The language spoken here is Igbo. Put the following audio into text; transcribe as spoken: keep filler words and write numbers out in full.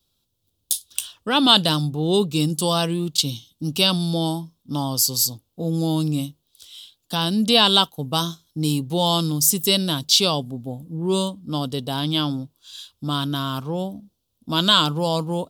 Ramadan bụ oge ntụgharị uche nke mmụọ na ọzụzụ onwe onye ka ndị Alakụba na-ebu ọnụ site na chi ọbụbọ ruo n'ọdịda anyanwụ ma na-arụ ma na-arụ ọrụ